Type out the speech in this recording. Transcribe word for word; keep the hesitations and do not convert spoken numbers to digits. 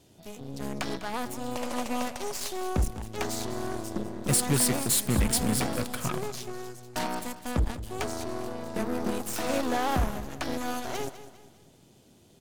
Exclusive to Spinx Music dot com.